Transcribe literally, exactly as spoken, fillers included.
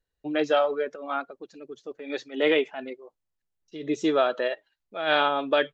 घूमने जाओगे तो वहाँ का कुछ ना कुछ तो फ़ेमस मिलेगा ही खाने को, सीधी-सी बात है। अ, बट